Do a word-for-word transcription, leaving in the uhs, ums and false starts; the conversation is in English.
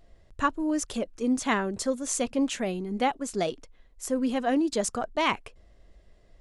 Papa was kept in town till the second train, and that was late, so we have only just got back.